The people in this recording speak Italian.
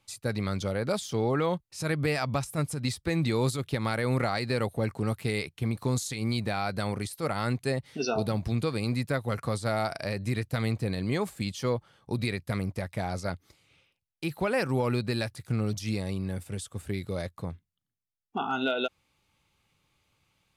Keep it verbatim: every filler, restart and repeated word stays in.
necessità di mangiare da solo, sarebbe abbastanza dispendioso chiamare un rider o qualcuno che, che mi consegni da, da un ristorante, esatto, o da un punto vendita qualcosa eh, direttamente nel mio ufficio o direttamente a casa. E qual è il ruolo della tecnologia in Frescofrigo, ecco? Ma la, la...